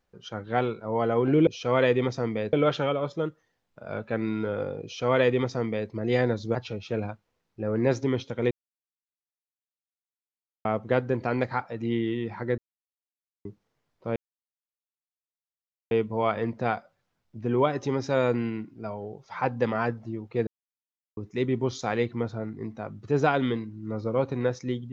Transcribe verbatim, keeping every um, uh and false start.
شغال. هو لو لولا الشوارع دي مثلا بقت اللي هو شغال اصلا، آه، كان آه، الشوارع دي مثلا بقت مليانه زباله هيشيلها لو الناس دي ما اشتغلتش. بجد انت عندك حق، دي حاجه. طيب هو انت دلوقتي مثلا لو في حد معدي وكده وتلاقيه بيبص عليك مثلا، انت بتزعل من نظرات الناس ليك دي؟